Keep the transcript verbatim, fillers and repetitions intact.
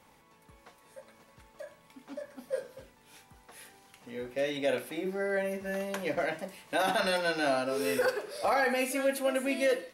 You okay? You got a fever or anything? You alright? No, no, no, no. I don't need it. Alright, Macy, which one did we get?